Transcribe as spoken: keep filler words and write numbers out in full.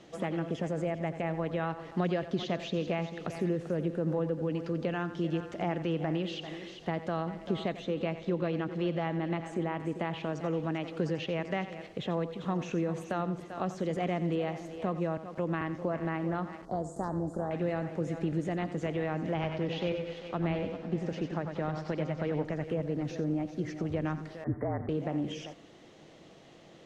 Országnak is az az érdeke, hogy a magyar kisebbségek a szülőföldjükön boldogulni tudjanak, így itt Erdélyben is. Tehát a kisebbségek jogainak védelme, megszilárdítása az valóban egy közös érdek, és ahogy hangsúlyoztam, az, hogy az er em dé es tagja a román kormánynak, ez számunkra egy olyan pozitív üzenet, ez egy olyan lehetőség, amely biztosíthatja azt, hogy ezek a jogok ezek érvényesülni is tudjanak itt Erdélyben is.